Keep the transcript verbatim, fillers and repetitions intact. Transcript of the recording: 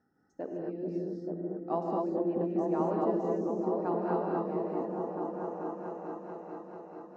that we use. Also, we will need a physiologist to help out.